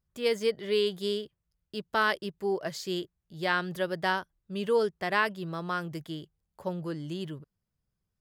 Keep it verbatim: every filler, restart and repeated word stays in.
ꯁꯠꯇ꯭ꯌꯖꯤꯠ ꯔꯦꯒꯤ ꯏꯄꯥ ꯏꯄꯨ ꯑꯁꯤ ꯌꯥꯝꯗ꯭ꯔꯕꯗ ꯃꯤꯔꯣꯜ ꯇꯔꯥꯒꯤ ꯃꯃꯥꯡꯗꯒꯤ ꯈꯣꯡꯒꯨꯜ ꯂꯤꯔꯨꯕ